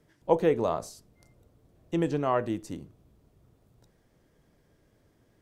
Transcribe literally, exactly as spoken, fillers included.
Okay, class. Imagine R D T.